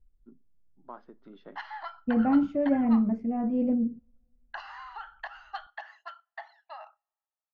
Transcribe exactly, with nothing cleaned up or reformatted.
bahsettiğin şey. Ya ben şöyle hani mesela diyelim